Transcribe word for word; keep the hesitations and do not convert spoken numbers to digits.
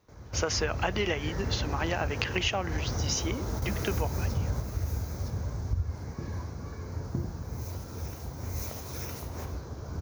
Sa sœur Adélaïde se maria avec Richard le Justicier, duc de Bourgogne.